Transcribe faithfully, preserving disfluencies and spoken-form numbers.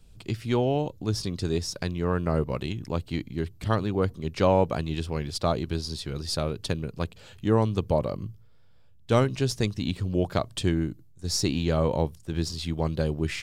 If you're listening to this and you're a nobody, like you, you're currently working a job and you're just wanting to start your business, you only started at ten minutes, like you're on the bottom, don't just think that you can walk up to the C E O of the business you one day wish